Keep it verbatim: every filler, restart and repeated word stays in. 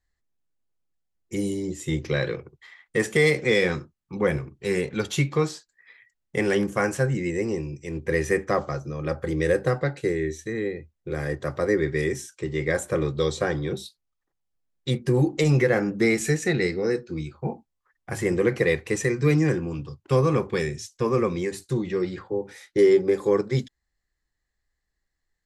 Y sí, claro. Es que, eh, bueno, eh, los chicos en la infancia dividen en, en tres etapas, ¿no? La primera etapa que es eh, la etapa de bebés, que llega hasta los dos años, y tú engrandeces el ego de tu hijo, haciéndole creer que es el dueño del mundo. Todo lo puedes, todo lo mío es tuyo, hijo. Eh, mejor dicho.